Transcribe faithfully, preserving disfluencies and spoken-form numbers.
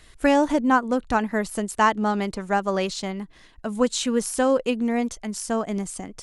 Frail had not looked on her since that moment of revelation, of which she was so ignorant and so innocent.